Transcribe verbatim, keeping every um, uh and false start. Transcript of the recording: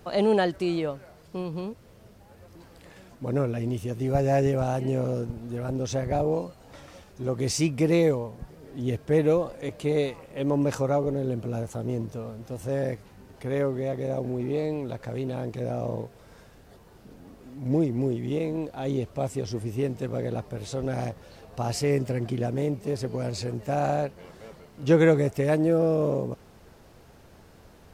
En un altillo. Uh-huh. Bueno, la iniciativa ya lleva años llevándose a cabo. Lo que sí creo y espero es que hemos mejorado con el emplazamiento. Entonces creo que ha quedado muy bien, las cabinas han quedado muy muy bien, hay espacio suficiente para que las personas paseen tranquilamente, se puedan sentar. Yo creo que este año